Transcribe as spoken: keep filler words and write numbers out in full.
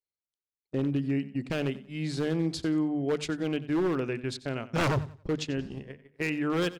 And do you, you kind of ease into what you're going to do, or do they just kind of no. put you, hey, you're it,